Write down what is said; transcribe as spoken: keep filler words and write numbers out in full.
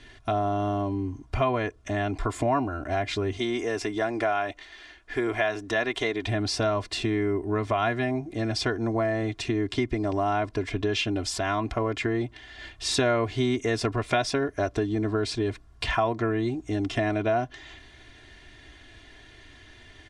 um, poet and performer, actually. He is a young guy who has dedicated himself to reviving, in a certain way, to keeping alive the tradition of sound poetry. So he is a professor at the University of Calgary in Canada.